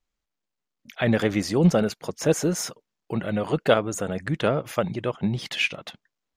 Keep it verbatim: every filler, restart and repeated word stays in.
Eine Revision seines Prozesses und eine Rückgabe seiner Güter fanden jedoch nicht statt.